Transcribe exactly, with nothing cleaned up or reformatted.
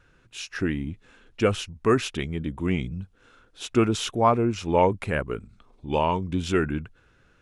Its tree, just bursting into green, stood a squatter's log cabin, long deserted,